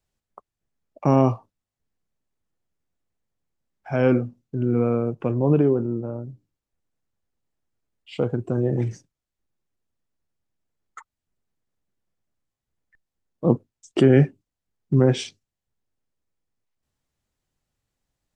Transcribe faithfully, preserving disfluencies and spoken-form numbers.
اه، حلو. البلمونري وال مش فاكر التانية ايه. اوكي، ماشي.